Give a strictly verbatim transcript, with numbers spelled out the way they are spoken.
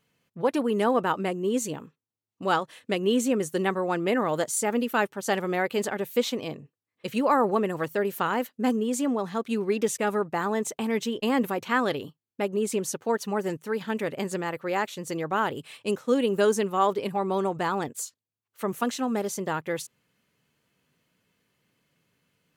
What do we know about magnesium? Well, magnesium is the number one mineral that seventy-five percent of Americans are deficient in. If you are a woman over thirty-five, magnesium will help you rediscover balance, energy, and vitality. Magnesium supports more than three hundred enzymatic reactions in your body, including those involved in hormonal balance. From functional medicine doctors